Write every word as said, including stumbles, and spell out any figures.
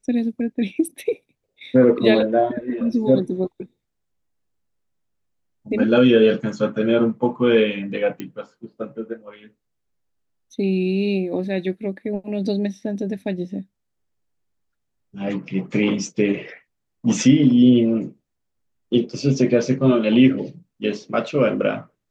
Sería súper triste. Pero Ya como lo es la en vida, su ¿cierto? momento fue cool. Como es Dime. la vida y alcanzó a tener un poco de, de gaticos justo antes de morir. Sí, o sea, yo creo que unos dos meses antes de fallecer. Ay, qué triste. Y sí, y, y entonces se queda con el hijo. ¿Y es macho o hembra?